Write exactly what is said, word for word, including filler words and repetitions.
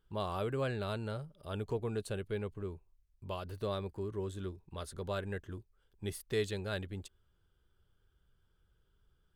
మా ఆవిడ వాళ్ళ నాన్న అనుకోకుండా చనిపోయినప్పుడు బాధతో ఆమెకు రోజులు మసకబారినట్లు, నిస్తేజంగా అనిపించింది.